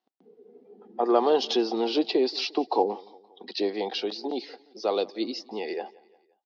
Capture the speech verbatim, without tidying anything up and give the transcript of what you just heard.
A dla mężczyzn życie jest sztuką, gdzie większość z nich zaledwie istnieje.